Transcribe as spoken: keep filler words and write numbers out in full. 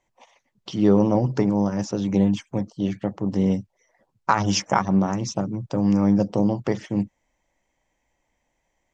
que eu não tenho lá essas grandes quantias para poder arriscar mais, sabe? Então eu ainda estou num perfil